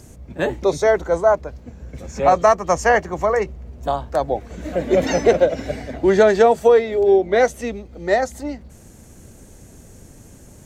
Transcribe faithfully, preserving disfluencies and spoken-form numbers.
É? Tô certo com as datas? Tá certo. A data tá certa que eu falei? Tá. Tá bom. O Janjão foi o mestre... Mestre...